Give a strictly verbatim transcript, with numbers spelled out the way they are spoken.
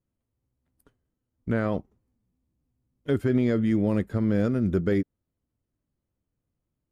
Now, if any of you want to come in and debate